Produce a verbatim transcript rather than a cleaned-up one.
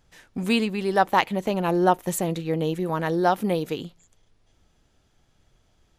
Really, really love that kind of thing. And I love the sound of your navy one. I love navy.